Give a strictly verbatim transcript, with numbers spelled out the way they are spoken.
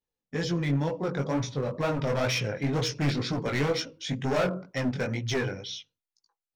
És un immoble que consta de planta baixa i dos pisos superiors situat entre mitgeres.